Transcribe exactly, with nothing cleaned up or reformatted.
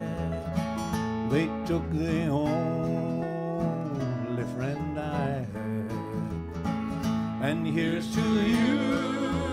They took the only friend I had, and here's to you.